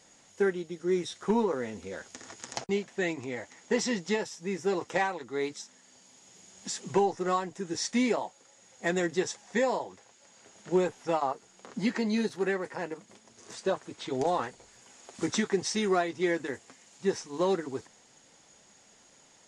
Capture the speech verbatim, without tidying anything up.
thirty degrees cooler in here. Neat thing here. This is just these little cattle grates bolted onto the steel, and they're just filled with, uh, you can use whatever kind of stuff that you want, but you can see right here they're just loaded with